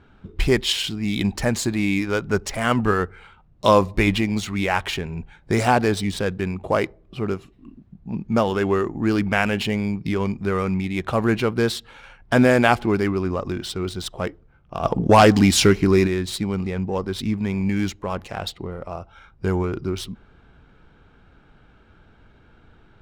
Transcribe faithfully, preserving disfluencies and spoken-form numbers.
pitch, the intensity, the, the timbre of Beijing's reaction. They had, as you said, been quite sort of mellow. They were really managing the own, their own media coverage of this. And then afterward, they really let loose. There was this quite uh, widely circulated Xinwen Lianbo, this evening news broadcast where uh, there were there was some